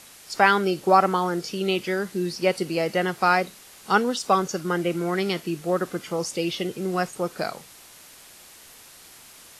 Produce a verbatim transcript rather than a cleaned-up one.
found the Guatemalan teenager, who's yet to be identified, unresponsive Monday morning at the Border Patrol station in West Laco.